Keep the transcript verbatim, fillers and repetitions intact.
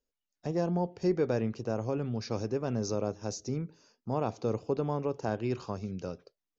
اگر ما پی ببریم که در حال مشاهده و نظارت هستیم، ما رفتار خودمان را تغییر خواهیم داد.